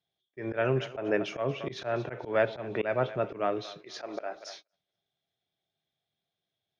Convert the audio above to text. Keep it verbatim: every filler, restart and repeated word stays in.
Tindran uns pendents suaus i seran recoberts amb glebes naturals i sembrats.